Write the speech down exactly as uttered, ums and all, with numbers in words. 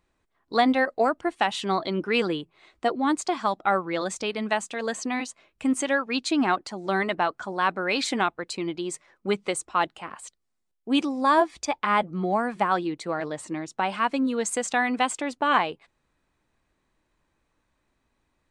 lender, or professional in Greeley that wants to help our real estate investor listeners, consider reaching out to learn about collaboration opportunities with this podcast. We'd love to add more value to our listeners by having you assist our investors by